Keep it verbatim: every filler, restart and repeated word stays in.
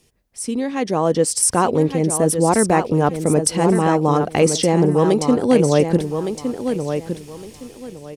Senior hydrologist Scott Senior Lincoln hydrologist says water Scott backing Lincoln up from a ten-mile long ice jam in Wilmington, Illinois, could Wilmington, Illinois, could Wilmington, Illinois.